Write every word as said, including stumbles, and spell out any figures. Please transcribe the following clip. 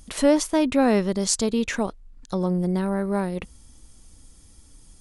At first they drove at a steady trot along the narrow road.